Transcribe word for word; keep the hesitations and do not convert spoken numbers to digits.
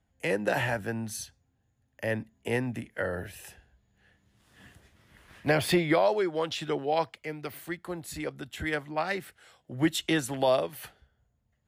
in the heavens and in the earth. Now, see, Yahweh wants you to walk in the frequency of the tree of life, which is love,